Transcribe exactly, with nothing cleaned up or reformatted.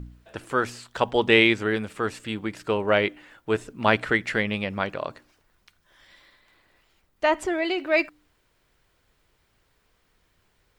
the first couple days or even the first few weeks go right with my crate training and my dog? That's a really great